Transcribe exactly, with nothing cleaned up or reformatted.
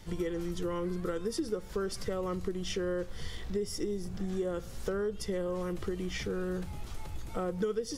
be getting these wrongs, but uh, this is the first tail, I'm pretty sure. This is the uh, third tail, I'm pretty sure. Uh, no, this is